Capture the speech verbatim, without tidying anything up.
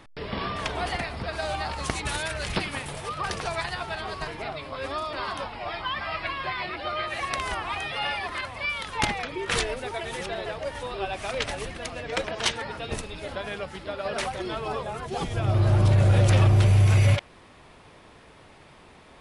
A la cabeza, directamente a la cabeza, sale el hospital de Cenillo. Está en el hospital ahora internado.